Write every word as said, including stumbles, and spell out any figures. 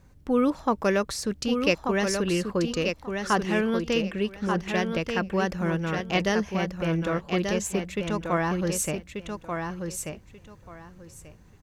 পুৰুষসকলক চুটি কেঁকোৰা চুলিৰ সৈতে, সাধাৰণতে গ্ৰীক মুদ্ৰাত দেখা পোৱা ধৰণৰ এডাল হেডবেণ্ডৰ সৈতে চিত্ৰিত কৰা হৈছে।